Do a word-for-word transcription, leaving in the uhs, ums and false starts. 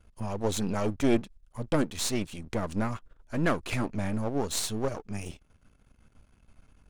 I wasn't no good, I don't deceive you, governor, and no count man I was, so help me.